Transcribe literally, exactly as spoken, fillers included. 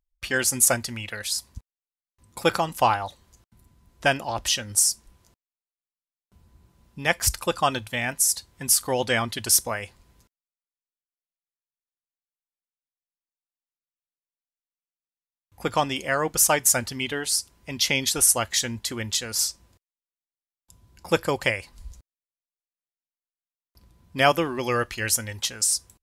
appears in centimeters. Click on File, then Options. Next, click on Advanced and scroll down to Display. Click on the arrow beside centimeters and change the selection to inches. Click OK. Now the ruler appears in inches.